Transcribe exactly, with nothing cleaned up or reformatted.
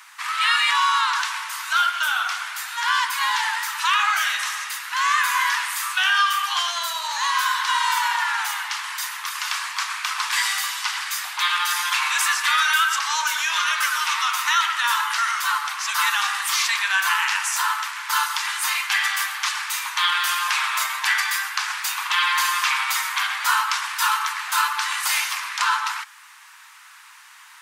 New York! London! London! Paris! Paris! Melbourne! This is going out to all of you and everyone on the Countdown crew. So get up and shake that ass. Up, up, music. Up, up, up, music. Up.